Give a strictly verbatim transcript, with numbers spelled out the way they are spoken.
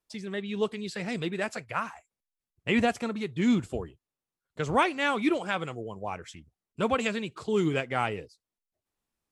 season, maybe you look and you say, hey, maybe that's a guy. Maybe that's going to be a dude for you. Because right now, you don't have a number one wide receiver. Nobody has any clue who that guy is.